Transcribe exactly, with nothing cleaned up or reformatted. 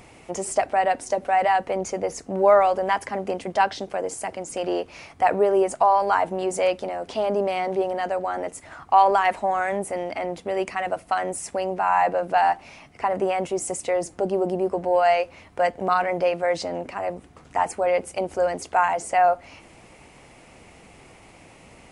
And to step right up, step right up into this world, and that's kind of the introduction for this second C D that really is all live music, you know, Candyman being another one that's all live horns and, and really kind of a fun swing vibe of uh, kind of the Andrews Sisters, Boogie Woogie Bugle Boy, but modern day version, kind of that's what it's influenced by. So